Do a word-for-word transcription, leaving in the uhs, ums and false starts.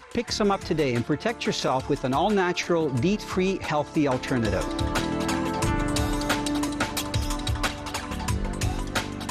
Pick some up today and protect yourself with an all-natural, DEET-free, healthy alternative.